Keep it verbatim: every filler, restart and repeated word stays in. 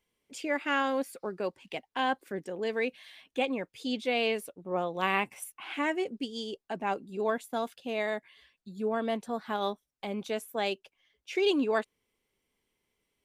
to your house or go pick it up for delivery. Get in your P Js, relax, have it be about your self-care, your mental health, and just like treating your